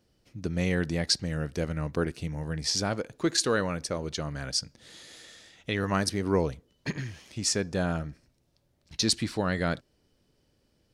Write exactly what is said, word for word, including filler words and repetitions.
the mayor, the ex-mayor of Devon, Alberta, came over and he says, I have a quick story I want to tell with John Madison. And he reminds me of Rolly. He said, um, just before I got